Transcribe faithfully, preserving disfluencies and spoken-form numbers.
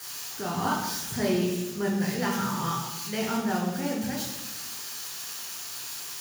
Có thì mình nghĩ là họ đang under một cái impression